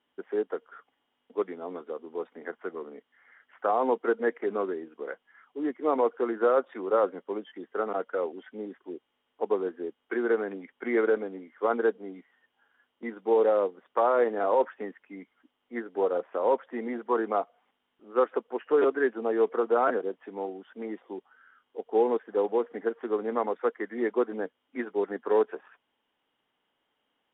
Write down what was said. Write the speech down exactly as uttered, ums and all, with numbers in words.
desetak godina unazad u Bosni i Hercegovini, stalno pred neke nove izbore. Uvijek imamo aktualizaciju raznih političkih stranaka u smislu obaveze privremenih, prijevremenih, vanrednih izbora, spajanja opštinskih izbora sa opštim izborima, zašto postoji određeno i opravdanje, recimo u smislu okolnosti da u Bosni i Hercegovini imamo svake dvije godine izborni proces.